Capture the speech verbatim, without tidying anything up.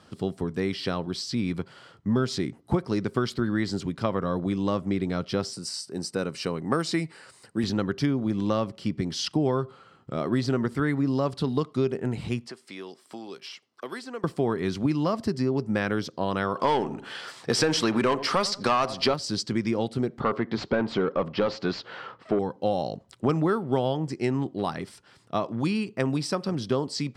for they shall receive mercy. Quickly, the first three reasons we covered are we love meting out justice instead of showing mercy. Reason number two, we love keeping score. Uh, reason number three, we love to look good and hate to feel foolish. Uh, reason number four is we love to deal with matters on our own. Essentially, we don't trust God's justice to be the ultimate perfect dispenser of justice for all. When we're wronged in life, uh, we and we sometimes don't see